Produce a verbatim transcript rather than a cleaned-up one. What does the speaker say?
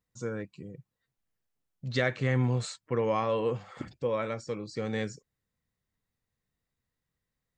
de que ya que hemos probado todas las soluciones,